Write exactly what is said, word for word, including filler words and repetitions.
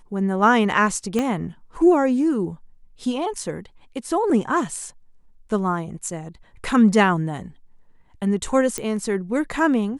When the lion asked again, "Who are you?" he answered, "It's only us." The lion said, "Come down then." And the tortoise answered, "We're coming."